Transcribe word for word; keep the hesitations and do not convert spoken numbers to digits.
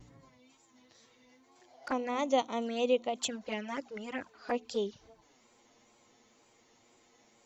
Канада, Америка, чемпионат мира, хоккей.